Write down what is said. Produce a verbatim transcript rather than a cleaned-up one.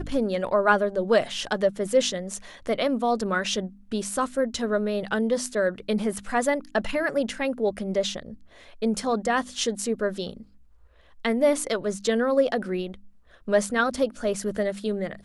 opinion, or rather the wish, of the physicians that M. Valdemar should be suffered to remain undisturbed in his present, apparently tranquil condition, until death should supervene. And this, it was generally agreed, must now take place within a few minutes.